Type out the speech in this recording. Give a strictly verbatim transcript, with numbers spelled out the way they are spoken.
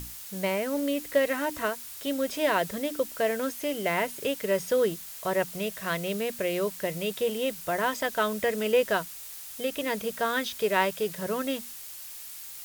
मैं उम्मीद कर रहा था कि मुझे आधुनिक उपकरणों से लैस एक रसोई और अपने खाने में प्रयोग करने के लिए बड़ा सा काउंटर मिलेगा, लेकिन अधिकांश किराए के घरों ने